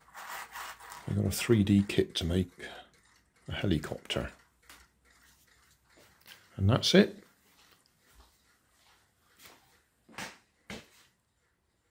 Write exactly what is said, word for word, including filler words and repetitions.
I've got a three D kit to make a helicopter. And that's it.